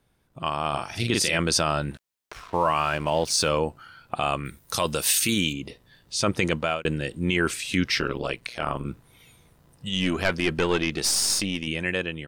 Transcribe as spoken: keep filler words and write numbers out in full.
uh, I think it's Amazon Prime also, um, called The Feed. Something about in the near future, like um, you have the ability to see the internet in your